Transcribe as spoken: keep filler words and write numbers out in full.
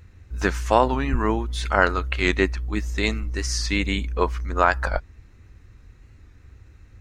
The following roads are located within the city of Milaca.